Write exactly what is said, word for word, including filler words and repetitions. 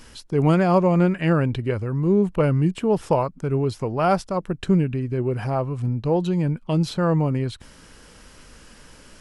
They went out on an errand together, moved by a mutual thought that it was the last opportunity they would have of indulging in unceremonious